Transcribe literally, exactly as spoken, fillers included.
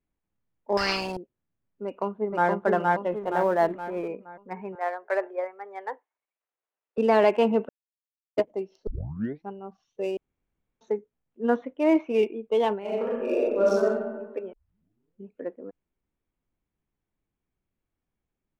o me me confirmaron para una entrevista laboral que me agendaron para el día de mañana. Y la verdad que es que ya estoy súper, o sea, no sé, no sé, no sé qué decir y te llamé porque puedo hablar de mi experiencia y espero que me